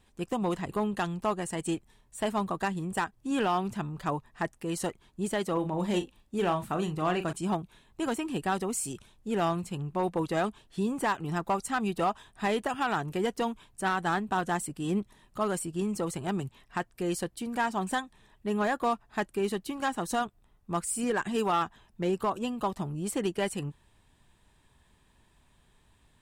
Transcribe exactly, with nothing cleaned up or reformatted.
亦都冇提供更多嘅細節。西方國家譴責伊朗尋求核技術以製造武器，伊朗否認咗呢個指控。呢個星期較早時，伊朗情報部長譴責聯合國參與咗喺德黑蘭嘅一宗炸彈爆炸事件，該個事件造成一名核技術專家喪生，另外一個核技術專家受傷。莫斯勒希話，美國、英國同以色列嘅情